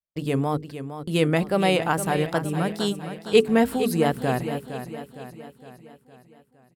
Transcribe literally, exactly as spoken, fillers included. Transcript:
یہ موت یہ محکمہ آثار قدیمہ کی ایک محفوظ یادگار ہے۔